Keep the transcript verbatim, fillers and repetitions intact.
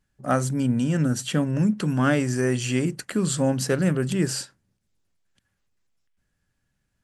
As meninas tinham muito mais é, jeito que os homens. Você lembra disso?